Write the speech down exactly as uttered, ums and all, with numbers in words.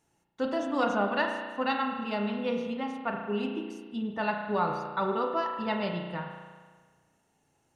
Totes dues obres foren àmpliament llegides per polítics i intel·lectuals a Europa i Amèrica.